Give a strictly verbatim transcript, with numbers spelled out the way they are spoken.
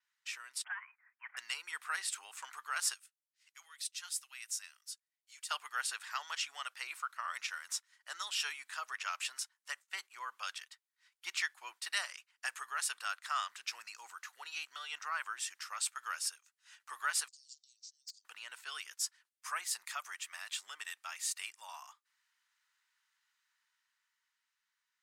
Insurance. And name your price tool from Progressive. It works just the way it sounds. You tell Progressive how much you want to pay for car insurance, and they'll show you coverage options that fit your budget. Get your quote today at Progressive dot com to join the over twenty-eight million drivers who trust Progressive. Progressive Company and Affiliates. Price and coverage match limited by state law.